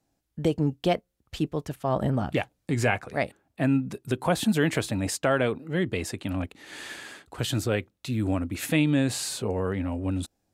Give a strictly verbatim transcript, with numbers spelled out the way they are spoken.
they can get people to fall in love. Yeah, exactly. Right. And the questions are interesting. They start out very basic, you know, like questions like, do you want to be famous? Or, you know, when's